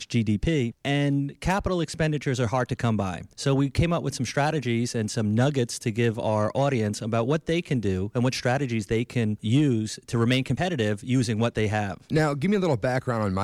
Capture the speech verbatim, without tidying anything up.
G D P, and capital expenditures are hard to come by. So we came up with some strategies and some nuggets to give our audience about what they can do and what strategies they can use to remain competitive using what they have. Now, give me a little background on